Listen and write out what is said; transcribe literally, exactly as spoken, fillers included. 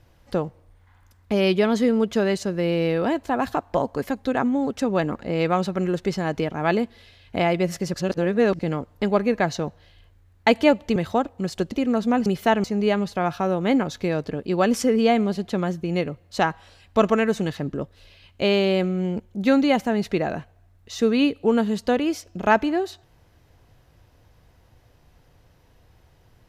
Eh, yo no soy mucho de eso de eh, trabaja poco y factura mucho. Bueno, eh, vamos a poner los pies en la tierra, ¿vale? Eh, hay veces que se puede, que no. En cualquier caso, hay que optimizar mejor nuestro tirnos mal, optimizar si un día hemos trabajado menos que otro. Igual ese día hemos hecho más dinero. O sea, por poneros un ejemplo. Eh, yo un día estaba inspirada. Subí unos stories rápidos